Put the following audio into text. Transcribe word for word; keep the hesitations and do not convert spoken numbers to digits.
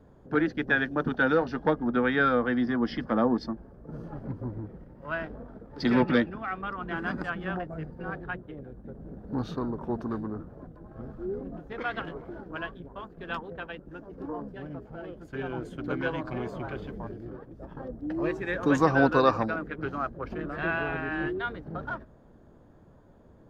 Police qui était avec moi tout à l'heure, je crois que vous devriez réviser vos chiffres à la hausse. Hein. Ouais. S'il vous plaît. Nous, Ammar, on est à l'intérieur et c'est plein à craquer. C'est pas grave. Voilà, ils pensent que la route va être bloquée tout entière. C'est ceux d'Amérique, comment ils sont cachés par les... On va essayer de... On va essayer de... quelques-uns approchés. Euh, non, mais c'est pas grave.